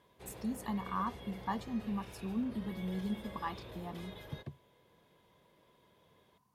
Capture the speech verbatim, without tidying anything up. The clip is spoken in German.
Ist dies eine Art, wie falsche Informationen über die Medien verbreitet werden?